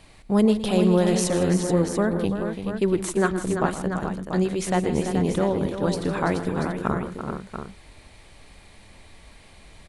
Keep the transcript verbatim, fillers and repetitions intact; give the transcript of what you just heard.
When he came where the servants were working, he would snap them by the bite, and if he said anything at all, it was to hurry the work on.